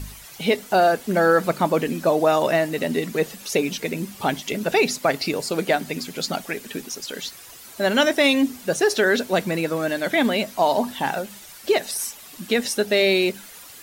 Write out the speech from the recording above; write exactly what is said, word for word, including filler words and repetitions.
hit a nerve, the combo didn't go well, and it ended with Sage getting punched in the face by Teal. So again, things are just not great between the sisters. And then another thing, the sisters, like many of the women in their family, all have gifts. Gifts that they